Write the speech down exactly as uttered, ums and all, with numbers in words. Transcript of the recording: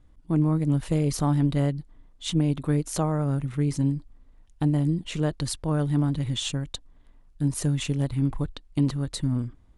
When Morgan Le Fay saw him dead, she made great sorrow out of reason, and then she let despoil him unto his shirt, and so she let him put into a tomb.